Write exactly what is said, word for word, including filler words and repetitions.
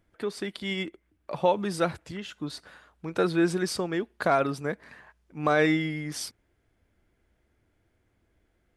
Porque eu sei que hobbies artísticos, muitas vezes eles são meio caros, né? Mas